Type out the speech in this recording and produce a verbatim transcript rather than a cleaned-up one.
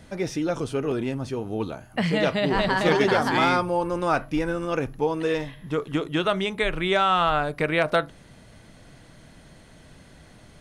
Que Sila Josué Rodríguez demasiado bola. O sea, que llamamos, no nos atiende, no nos responde. Yo, yo, yo también querría, querría estar